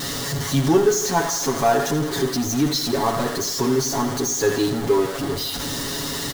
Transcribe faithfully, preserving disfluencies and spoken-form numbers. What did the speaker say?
Die Bundestagsverwaltung kritisiert die Arbeit des Bundesamtes dagegen deutlich.